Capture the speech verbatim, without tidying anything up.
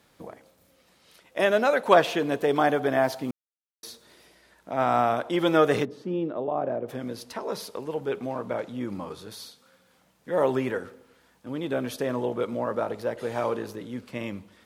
And another question that they might have been asking, uh, even though they had seen a lot out of him, is tell us a little bit more about you, Moses. You're our leader, and we need to understand a little bit more about exactly how it is that you came